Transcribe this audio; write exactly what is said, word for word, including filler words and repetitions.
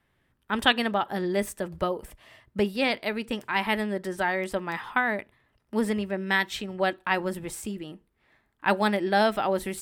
I'm talking about a list of both. But yet, everything I had in the desires of my heart wasn't even matching what I was receiving. I wanted love. I was receiving